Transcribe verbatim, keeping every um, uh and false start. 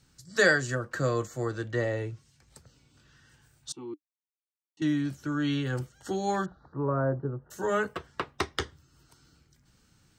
There's your code for the day. So, two, three, and four, slide to the front.